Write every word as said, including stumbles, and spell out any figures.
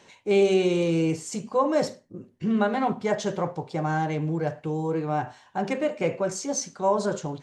E siccome s- a me non piace troppo chiamare muratori, ma anche perché qualsiasi cosa c'è un